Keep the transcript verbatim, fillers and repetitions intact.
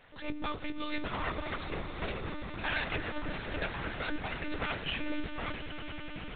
multi-million dollars.